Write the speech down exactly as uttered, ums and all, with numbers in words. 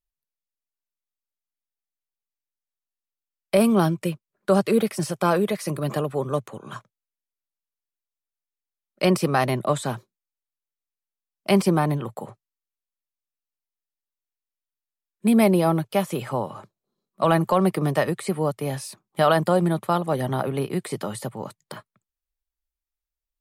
Englanti tuhatyhdeksänsataayhdeksänkymmentäluvun lopulla. Ensimmäinen osa. Ensimmäinen luku. Nimeni on Cathy H. Olen kolmekymmentäyksivuotias ja olen toiminut valvojana yli yksitoista vuotta.